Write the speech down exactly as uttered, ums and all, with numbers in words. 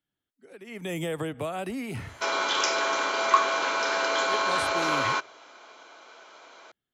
Good evening, everybody. It must be